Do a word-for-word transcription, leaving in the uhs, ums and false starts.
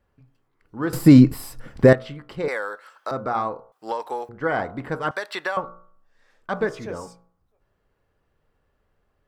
receipts that you care about local drag, because I bet you don't. I bet it's you just, don't.